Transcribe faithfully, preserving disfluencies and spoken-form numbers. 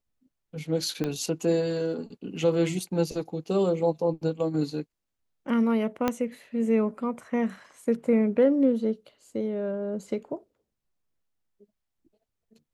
Je m'excuse. C'était, j'avais juste mes écouteurs et j'entendais de la musique. Ah non, il n'y a pas à s'excuser, au contraire. C'était une belle musique. C'est euh, c'est quoi?